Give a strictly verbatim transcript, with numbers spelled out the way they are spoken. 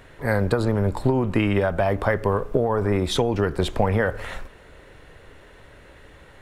and doesn't even include the uh, bagpiper or the soldier at this point here.